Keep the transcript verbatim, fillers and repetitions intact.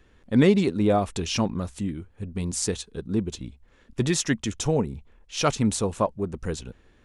Immediately after Champmathieu had been set at liberty, the district attorney shut himself up with the president.